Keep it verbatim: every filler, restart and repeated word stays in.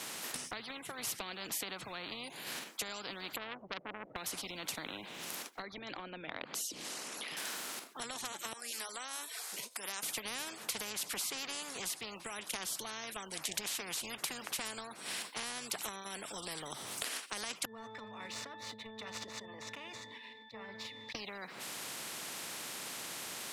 Arguing for respondent, State of Hawaii, Gerald Enrico, Deputy Prosecuting Attorney. Argument on the merits. Aloha auinala. Good afternoon. Today's proceeding is being broadcast live on the Judiciary's YouTube channel and on Olelo. I'd like to welcome our substitute justice in this case, Judge Peter